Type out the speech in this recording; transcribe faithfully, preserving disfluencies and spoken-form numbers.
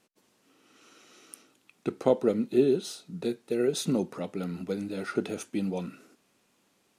The problem is that there is no problem when there should have been one.